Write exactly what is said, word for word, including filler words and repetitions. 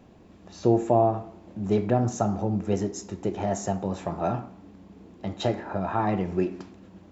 So far they've done some home visits to take hair samples from her and check her height and weight